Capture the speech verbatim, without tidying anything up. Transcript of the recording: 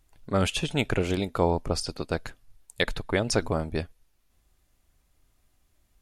Mężczyźni krążyli koło prostytutek, jak tokujące gołębie.